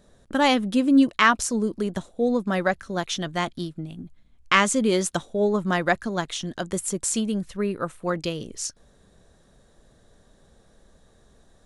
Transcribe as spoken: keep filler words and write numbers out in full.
But I have given you absolutely the whole of my recollection of that evening, as it is the whole of my recollection of the succeeding three or four days.